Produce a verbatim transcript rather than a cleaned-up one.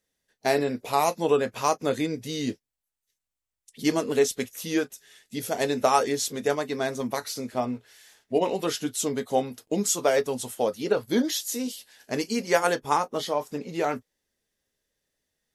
einen Partner oder eine Partnerin, die jemanden respektiert, die für einen da ist, mit der man gemeinsam wachsen kann, wo man Unterstützung bekommt und so weiter und so fort. Jeder wünscht sich eine ideale Partnerschaft, einen idealen